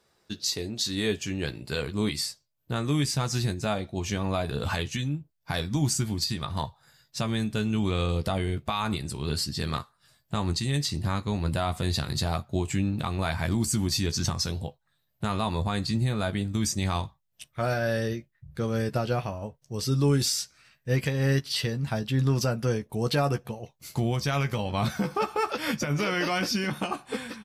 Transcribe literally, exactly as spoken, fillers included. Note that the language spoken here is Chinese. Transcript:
是前职业军人的 Louis。那 Louis 他之前在国军 Online 的海军海陆伺服器嘛齁，上面登入了大约八年左右的时间嘛。那我们今天请他跟我们大家分享一下国军 Online 海陆伺服器的职场生活。那让我们欢迎今天的来宾 Louis， 你好。嗨，各位大家好，我是 Louis A K A 前海军陆战队国家的狗。国家的狗吗？讲这没关系吗？